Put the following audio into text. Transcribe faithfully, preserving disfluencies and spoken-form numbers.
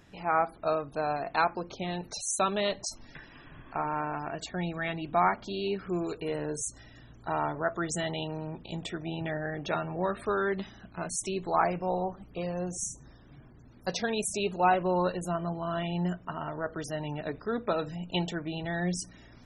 behalf of the applicant Summit, uh, Attorney Randy Bakke, who is uh, representing intervener John Warford. Uh, Steve Leibel is, Attorney Steve Leibel is on the line, uh, representing a group of interveners.